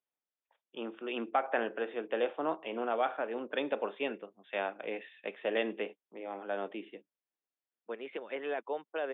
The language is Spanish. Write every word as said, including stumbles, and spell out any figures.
impactan el precio del teléfono en una baja de un treinta por ciento. O sea, es excelente, digamos, la noticia. Buenísimo. ¿Es la compra de